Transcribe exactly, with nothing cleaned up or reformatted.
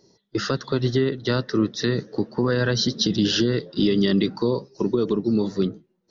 Ifatwa rye ryaturutse ku kuba yarashyikirije iyo nyandiko ku Rwego rw'Umuvunyi